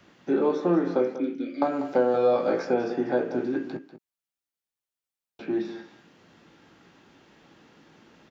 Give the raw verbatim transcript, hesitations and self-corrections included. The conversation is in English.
It also reflected the unparalleled access he had to the countries.